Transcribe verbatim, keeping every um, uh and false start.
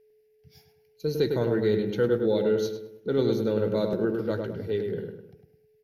Since they congregate in turbid waters, little is known about their reproductive behavior.